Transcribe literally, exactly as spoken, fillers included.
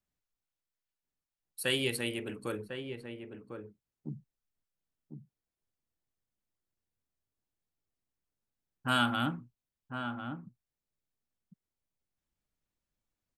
सही है, सही है बिल्कुल, सही है, सही है बिल्कुल। हाँ हाँ हाँ हाँ।